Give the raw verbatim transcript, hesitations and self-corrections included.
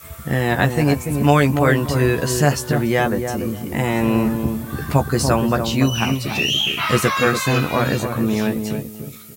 Uh, I think it's more important to assess the reality and focus on what you have to do as a person or as a community.